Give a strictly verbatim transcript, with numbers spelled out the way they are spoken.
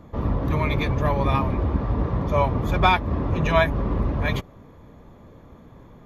Don't want to get in trouble with that one. So sit back, enjoy. Thanks.